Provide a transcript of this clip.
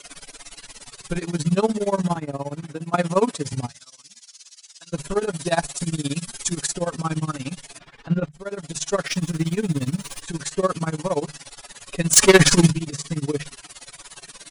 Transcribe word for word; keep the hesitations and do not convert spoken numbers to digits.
But it was no more my own than my vote is my own, and the threat of death to me to extort my money, and the threat of destruction to the Union to extort my vote, can scarcely be distinguished.